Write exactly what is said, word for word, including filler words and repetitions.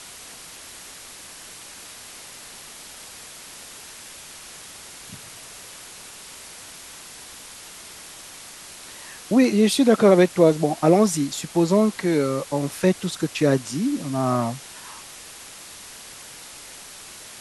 Oui, je suis d'accord avec toi. Bon, allons-y. Supposons que, euh, on fait tout ce que tu as dit. On a